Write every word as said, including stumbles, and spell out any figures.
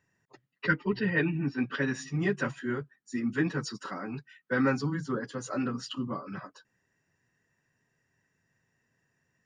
Kaputte Hemden sind prädestiniert dafür, sie im Winter zu tragen, wenn man sowieso etwas anderes drüber anhat.